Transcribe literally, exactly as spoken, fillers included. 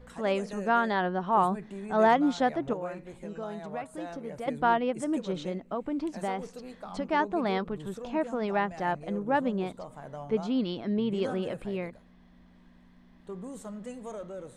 Slaves were gone out of the hall. Aladdin shut the door, and going directly to the dead body of the magician, opened his vest, took out the lamp, which was carefully wrapped up, and rubbing it, the genie immediately appeared. To do something for others.